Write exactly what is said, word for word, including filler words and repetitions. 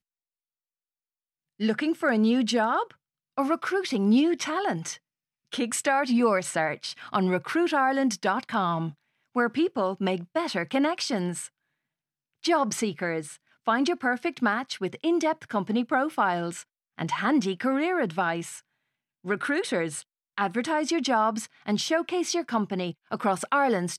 Looking for a new job? Or recruiting new talent? Kickstart your search on recruit ireland dot com, where people make better connections. Job seekers, find your perfect match with in-depth company profiles and handy career advice. Recruiters, advertise your jobs and showcase your company across Ireland's